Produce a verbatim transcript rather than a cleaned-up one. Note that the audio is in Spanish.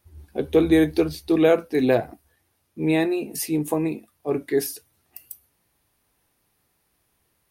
Actual director titular de la Miami Symphony Orchestra.